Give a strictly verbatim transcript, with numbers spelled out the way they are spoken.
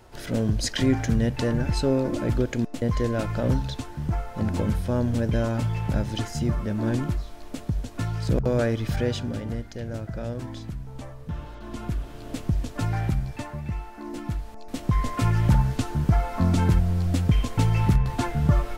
from Skrill to Neteller. So I go to my Neteller account and confirm whether I've received the money. So I refresh my Neteller account.